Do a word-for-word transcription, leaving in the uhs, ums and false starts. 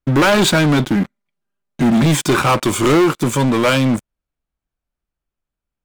blij zijn met u. Uw liefde gaat de vreugde van de wijn